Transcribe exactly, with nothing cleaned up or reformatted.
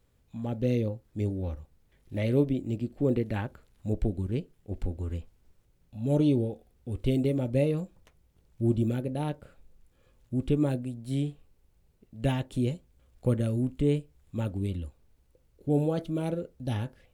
mabeyo miwuoro. Nairobi nigi kuonde dak mopogore opogore, moriwo otende mabeyo, udi mag dak, ute mag ji dakie koda ute mag welo. Kuom wach mar dak